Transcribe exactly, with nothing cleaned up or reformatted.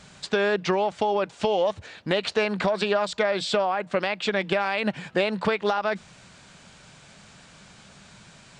Third, draw forward fourth. Next then Kosciuszko's side from Action Again. Then Quick Lover.